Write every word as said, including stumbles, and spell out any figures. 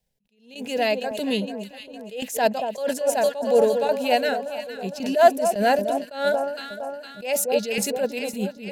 गिरायका तुमी एक सादो अर्ज सारको बरोवपाक येना हेची लज दिसना रे तुमकां? गॅस एजन्सी प्रतिनिधी